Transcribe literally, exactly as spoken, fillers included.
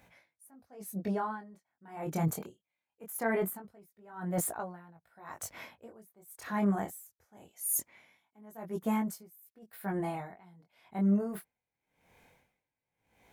someplace beyond my identity. It started someplace beyond this Alana Pratt. It was this timeless place. And as I began to speak from there and, and move